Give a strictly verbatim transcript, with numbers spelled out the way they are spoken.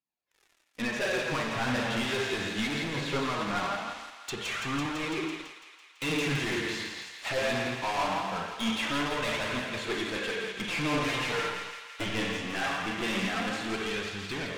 And it's at this point in time that Jesus is using the Sermon on the Mount to truly introduce heaven on earth. Eternal nature. I think this is what you said, Chip. Eternal nature begins now. Beginning now. This is what Jesus is doing.